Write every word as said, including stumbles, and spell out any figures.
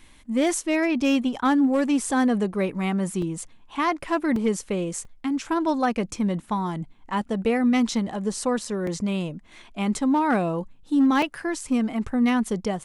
This very day the unworthy son of the great Ramesses had covered his face and trembled like a timid fawn at the bare mention of the sorcerer's name, and tomorrow he might curse him and pronounce a death